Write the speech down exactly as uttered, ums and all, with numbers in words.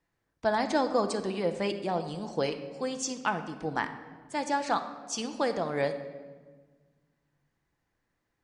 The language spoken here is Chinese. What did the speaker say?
本来赵构就对岳飞要迎回徽钦二帝不满，再加上秦桧等人